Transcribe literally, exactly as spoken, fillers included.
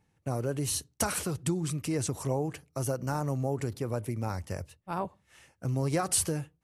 Nou, dat is tachtigduizend keer zo groot als dat nanomotortje wat we gemaakt hebben. Wauw. Een miljardste